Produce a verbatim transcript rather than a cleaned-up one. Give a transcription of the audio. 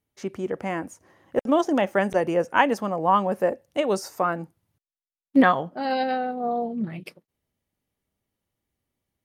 She peed her pants. It's mostly my friends' ideas. I just went along with it. It was fun. No. Oh my God.